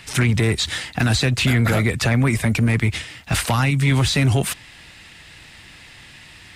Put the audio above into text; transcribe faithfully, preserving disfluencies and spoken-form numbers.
three dates. And I said to you and Greg at the time, what are you thinking, maybe a five, you were saying, hopefully?